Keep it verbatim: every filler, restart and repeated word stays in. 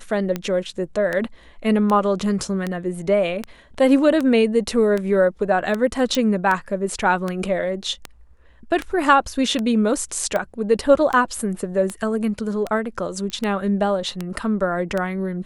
friend of George the Third, and a model gentleman of his day, that he would have made the tour of Europe without ever touching the back of his travelling carriage. But perhaps we should be most struck with the total absence of those elegant little articles which now embellish and encumber our drawing-room